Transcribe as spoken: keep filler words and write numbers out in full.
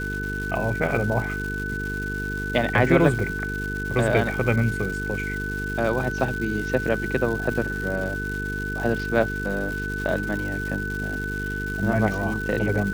اه فعلا اه. يعني كان عايز في اقول لك، روزبرج، آه، روزبرج انا خدها من ستاشر. آه، واحد صاحبي سافر قبل كده وحضر آه، وحضر سباق في في ألمانيا، كان آه، من أربع ألمانيا اه سنين بلد تقريبا. جامدة.